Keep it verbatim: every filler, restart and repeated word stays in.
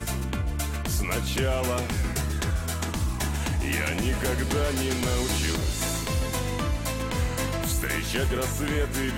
сначала. Я никогда не научусь встречать рассветы